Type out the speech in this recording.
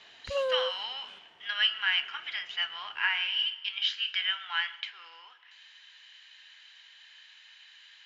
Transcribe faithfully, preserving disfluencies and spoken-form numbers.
So, knowing my confidence level, I initially didn't want to